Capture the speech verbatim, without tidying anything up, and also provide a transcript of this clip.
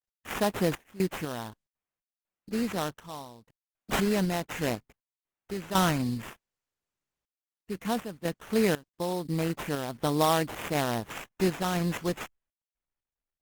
such as Futura. These are called geometric designs. Because of the clear, bold nature of the large serif designs which